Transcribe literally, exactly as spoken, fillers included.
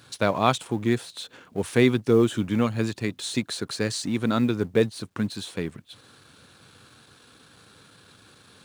Thou asked for gifts, or favored those who do not hesitate to seek success even under the beds of princes' favorites.